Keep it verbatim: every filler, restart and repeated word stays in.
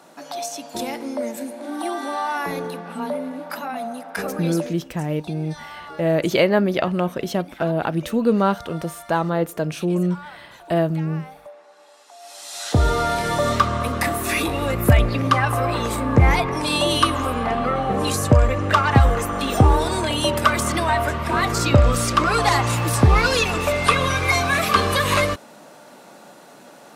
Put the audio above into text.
Möglichkeiten. Äh, ich erinnere mich auch noch, ich habe äh, Abitur gemacht und das damals dann schon ähm,